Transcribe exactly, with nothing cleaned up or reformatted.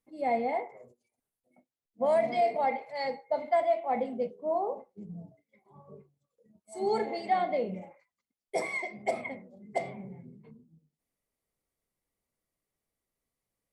की आया है वर्ड दे अकॉर्डिंग कविता दे अकॉर्डिंग देखो सूरबीरां दे